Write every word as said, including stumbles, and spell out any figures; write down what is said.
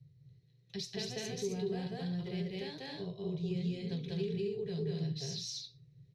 Estava situada a la dreta o orient del riu Orontes.